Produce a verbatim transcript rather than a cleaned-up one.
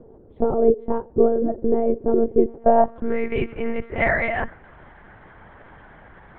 Charlie Chaplin made some of his first movies in this area.